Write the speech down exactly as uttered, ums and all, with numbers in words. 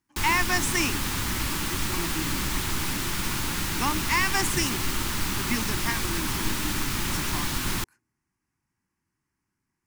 ever seen. It's gonna be you. Don't ever think to build a family is gonna be it's a hard work.